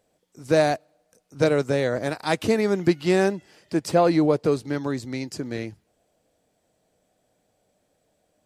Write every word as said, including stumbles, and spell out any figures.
that that are there. And I can't even begin to tell you what those memories mean to me.